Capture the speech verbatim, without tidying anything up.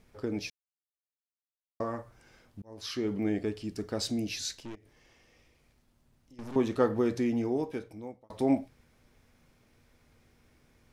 волшебные какие-то космические. И вроде как бы это и не опыт, но потом